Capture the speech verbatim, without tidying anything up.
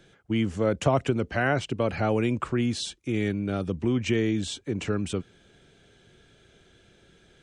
We've uh, talked in the past about how an increase in uh, the Blue Jays in terms of